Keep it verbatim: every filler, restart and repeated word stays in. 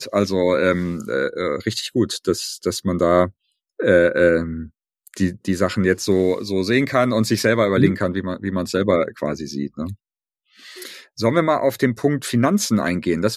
Also ähm, äh, richtig gut, dass dass man da äh, ähm, die die Sachen jetzt so so sehen kann und sich selber überlegen kann, wie man wie man es selber quasi sieht. Ne? Sollen wir mal auf den Punkt Finanzen eingehen? Das